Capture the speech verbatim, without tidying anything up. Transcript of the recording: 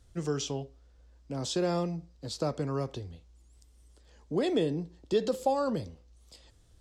universal. Now sit down and stop interrupting me. Women did the farming.